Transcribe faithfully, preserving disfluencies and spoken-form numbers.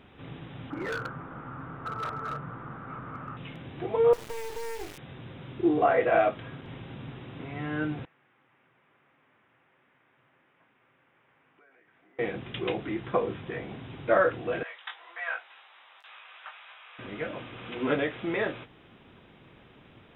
Come on. Light up. And Linux Mint will be posting. Start Linux Mint. There you go. Linux Mint.